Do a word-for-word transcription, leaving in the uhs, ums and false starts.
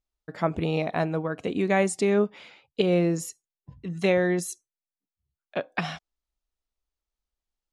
company and the work that you guys do is there's uh,